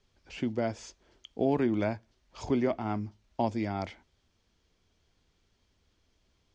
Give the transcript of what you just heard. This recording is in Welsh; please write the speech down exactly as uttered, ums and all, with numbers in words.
rhywbeth o rywle, chwilio am, oddi ar.